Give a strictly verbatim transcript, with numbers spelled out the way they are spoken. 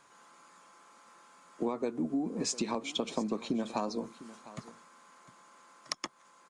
Ouagadougou ist die Hauptstadt von Burkina Faso.